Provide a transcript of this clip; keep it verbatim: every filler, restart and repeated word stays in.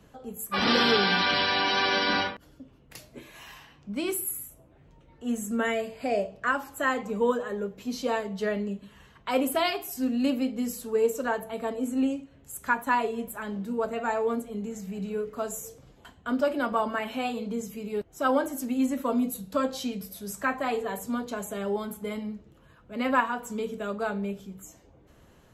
It's glowing. This is my hair after the whole alopecia journey. I decided to leave it this way so that I can easily scatter it and do whatever I want in this video, because I'm talking about my hair in this video. So I want it to be easy for me to touch it, to scatter it as much as I want. Then whenever I have to make it, I'll go and make it.